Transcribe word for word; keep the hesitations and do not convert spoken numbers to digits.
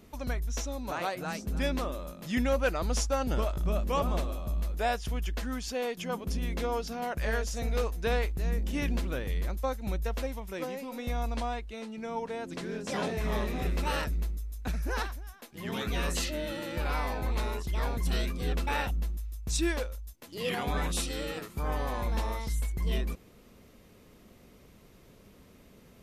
To make the summer lights, lights dimmer. You know that I'm a stunner, but, but bummer. That's what your crew say. Trouble T goes hard every single day. Kid and play, I'm fucking with that flavor flavor. You put me on the mic and you know that's a good say. You ain't got shit on us, gon' take it back. Chill. You don't want shit from us. Get